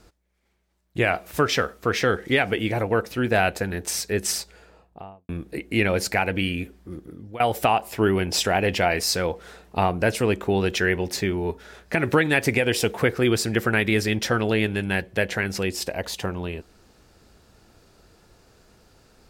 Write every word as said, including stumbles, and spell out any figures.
Yeah, for sure. For sure. Yeah. But you got to work through that. And it's, it's, um, you know, it's got to be well thought through and strategized. So um, that's really cool that you're able to kind of bring that together so quickly with some different ideas internally, and then that, that translates to externally.